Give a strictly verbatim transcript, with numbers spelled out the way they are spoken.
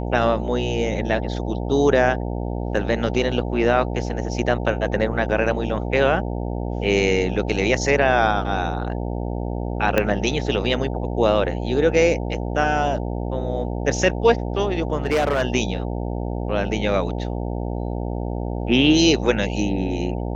está muy en, la- en su cultura, tal vez no tienen los cuidados que se necesitan para tener una carrera muy longeva. Eh, lo que le vi hacer a, a Ronaldinho se lo vi a muy pocos jugadores. Yo creo que está como tercer puesto, yo pondría a Ronaldinho, Ronaldinho Gaucho. Y bueno, y